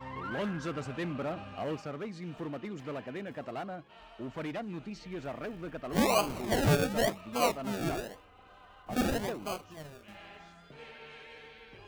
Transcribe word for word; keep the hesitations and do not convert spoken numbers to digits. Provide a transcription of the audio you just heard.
L'onze de setembre, els serveis informatius de la cadena catalana oferiran notícies arreu de Catalunya al Diada Nacional. Apunteu-vos!